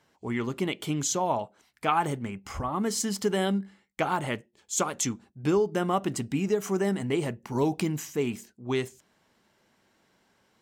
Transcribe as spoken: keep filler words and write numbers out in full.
Or you're looking at King Saul. God had made promises to them. God had sought to build them up and to be there for them, and they had broken faith with